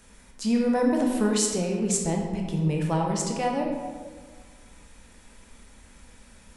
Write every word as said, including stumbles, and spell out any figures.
Do you remember the first day we spent picking mayflowers together?